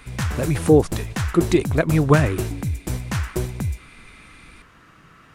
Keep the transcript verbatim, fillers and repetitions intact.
Let me forth, Dick. Good Dick, let me away.